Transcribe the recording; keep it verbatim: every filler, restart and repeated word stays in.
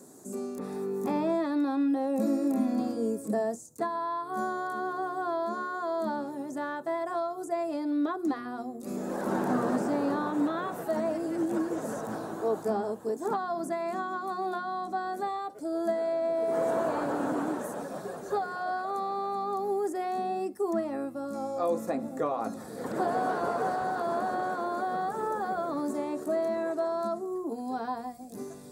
And underneath the stars, I've had Jose in my mouth, Jose on my face, woke up with Jose all over the place. Jose Cuervo. Oh, thank God. Jose Cuervo.